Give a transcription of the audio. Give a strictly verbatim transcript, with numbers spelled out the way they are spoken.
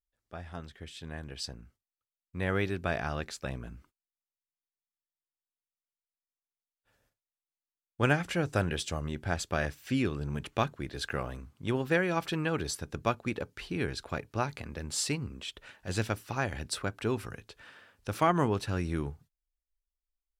by Hans Christian Andersen. Narrated by Alex Lehman. When after a thunderstorm you pass by a field in which buckwheat is growing, you will very often notice that the buckwheat appears quite blackened and singed, as if a fire had swept over it. The farmer will tell you,